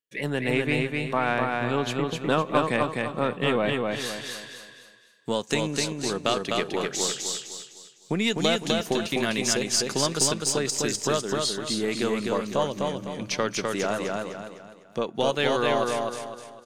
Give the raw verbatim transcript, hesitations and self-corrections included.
in the in Navy, the Navy by, by village people? people? No? no? Okay, okay. okay. Uh, anyway. anyway. Well, things, well, things were about, were to, about get to get worse. When he had when left, he had left in fourteen ninety-six, Columbus, Columbus had placed his brothers, brothers Diego, Diego and Bartholomew, in charge of the island. But while they were off,